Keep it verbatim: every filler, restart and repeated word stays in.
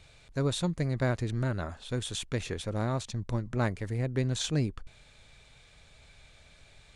There was something about his manner so suspicious that I asked him point blank if he had been asleep.